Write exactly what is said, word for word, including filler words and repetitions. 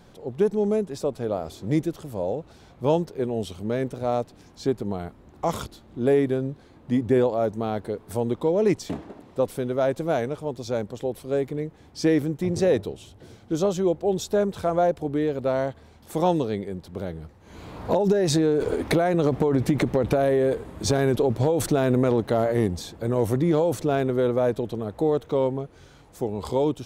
Op dit moment is dat helaas niet het geval, want in onze gemeenteraad zitten maar acht leden die deel uitmaken van de coalitie. Dat vinden wij te weinig, want er zijn per slot van rekening zeventien zetels. Dus als u op ons stemt, gaan wij proberen daar verandering in te brengen. Al deze kleinere politieke partijen zijn het op hoofdlijnen met elkaar eens. En over die hoofdlijnen willen wij tot een akkoord komen voor een grote